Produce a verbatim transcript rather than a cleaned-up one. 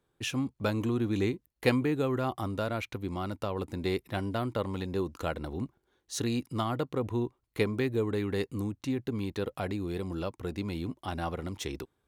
ശേഷം ബെംഗളൂരുവിലെ കെംപെഗൗഡ അന്താരാഷ്ട്ര വിമാനത്താവളത്തിന്റെ രണ്ടാം ടെർമിനലിന്റെ ഉദ്ഘാടനവും ശ്രീ നാഡപ്രഭു കെംപെഗൗഡയുടെ നൂറ്റിയെട്ട് മീറ്റർ അടി ഉയരമുള്ള പ്രതിമയും അനാവരണം ചെയ്തു.